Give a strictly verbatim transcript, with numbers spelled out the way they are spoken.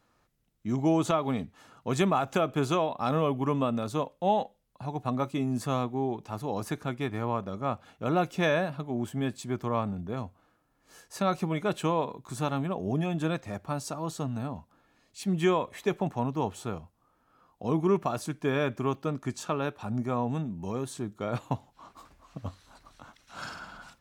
육오사구 님, 어제 마트 앞에서 아는 얼굴을 만나서 어? 하고 반갑게 인사하고 다소 어색하게 대화하다가 연락해 하고 웃으며 집에 돌아왔는데요. 생각해보니까 저 그 사람이랑 오 년 전에 대판 싸웠었네요. 심지어 휴대폰 번호도 없어요. 얼굴을 봤을 때 들었던 그 찰나의 반가움은 뭐였을까요?